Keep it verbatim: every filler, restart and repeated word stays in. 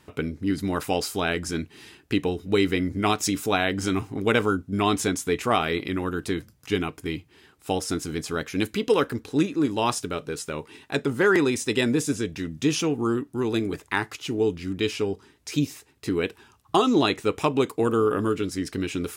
and use more false flags and people waving Nazi flags and whatever nonsense they try in order to gin up the false sense of insurrection. If people are completely lost about this, though, at the very least, again, this is a judicial ru- ruling with actual judicial teeth to it. Unlike the Public Order Emergencies Commission, the